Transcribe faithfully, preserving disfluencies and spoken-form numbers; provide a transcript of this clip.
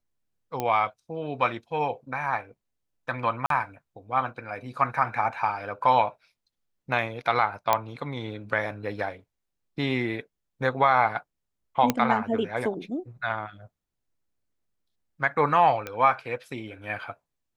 ตัวผู้บริโภคได้จำนวนมากเนี่ยผมว่ามันเป็นอะไรที่ค่อนข้างท้าทายแล้วก็ในตลาดตอนนี้ก็มีแบรนด์ใหญ่ๆที่เรียกว่าครองตมีกำลังผลาดอยู่แล้วอย่างลิตสูงเช่นอ่าแมคโดนัล s หรือว่า เค เอฟ ซี อฟซีอย่างเงี้ยครับ